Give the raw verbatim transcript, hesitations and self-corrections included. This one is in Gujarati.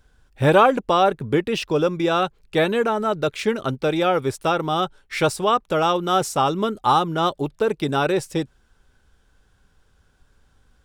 હેરાલ્ડ પાર્ક બ્રિટિશ કોલંબિયા, કેનેડાના દક્ષિણ અંતરિયાળ વિસ્તારમાં શસ્વાપ તળાવના સાલ્મન આર્મના ઉત્તર કિનારે સ્થિત